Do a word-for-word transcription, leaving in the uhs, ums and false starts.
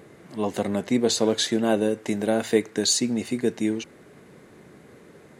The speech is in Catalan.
L'alternativa seleccionada tindrà efectes significatius